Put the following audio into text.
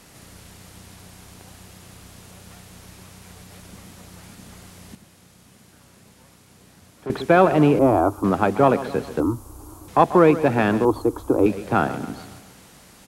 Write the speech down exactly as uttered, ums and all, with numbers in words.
To expel any air from the hydraulic system, operate the handle six to eight times.